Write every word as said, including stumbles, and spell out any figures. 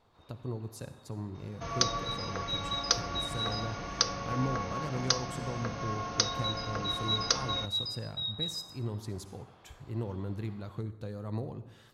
på något sätt som är sjuka för kanske cancer eller är mobbade. Men vi har också de på, på campen som är allra så att säga bäst inom sin sport. I normen dribbla, skjuta, göra mål.